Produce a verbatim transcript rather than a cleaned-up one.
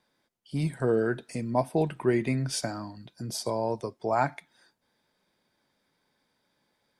He heard a muffled grating sound and saw the black